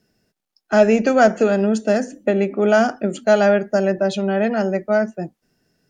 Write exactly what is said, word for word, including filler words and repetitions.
Aditu batzuen ustez, pelikula euskal abertzaletasunaren aldekoa zen.